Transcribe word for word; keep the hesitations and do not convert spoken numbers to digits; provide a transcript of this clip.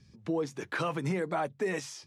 Boys, the Coven hear about this.